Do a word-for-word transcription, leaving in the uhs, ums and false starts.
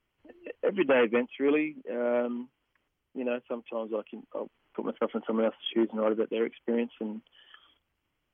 everyday events, really. Um, you know, sometimes I can I'll put myself in someone else's shoes and write about their experience, and